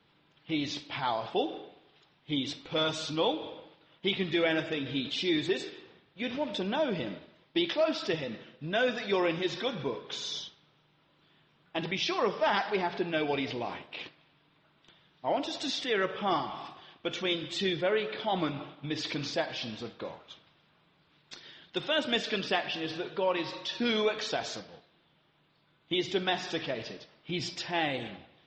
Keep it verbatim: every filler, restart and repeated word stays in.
He's powerful. He's personal. He can do anything he chooses. You'd want to know him. Be close to him. Know that you're in his good books. And to be sure of that, we have to know what he's like. I want us to steer a path between two very common misconceptions of God. The first misconception is that God is too accessible. He is domesticated. He's tame.